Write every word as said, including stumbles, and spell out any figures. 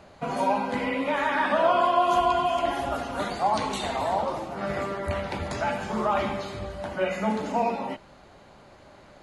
That's right. There's no talking.